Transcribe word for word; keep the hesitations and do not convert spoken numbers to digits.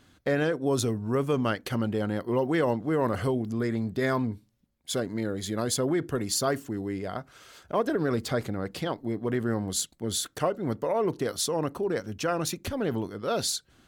And it was a river, mate, coming down out. Like we're on we're on a hill leading down Saint Mary's, you know, so we're pretty safe where we are. And I didn't really take into account what everyone was, was coping with, but I looked outside and I called out to Joe and I said, come and have a look at this.